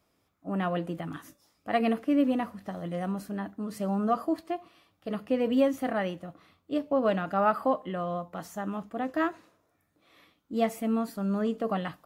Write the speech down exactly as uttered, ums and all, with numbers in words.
una vueltita más. Para que nos quede bien ajustado, le damos una, un segundo ajuste, que nos quede bien cerradito. Y después, bueno, acá abajo lo pasamos por acá y hacemos un nudito con las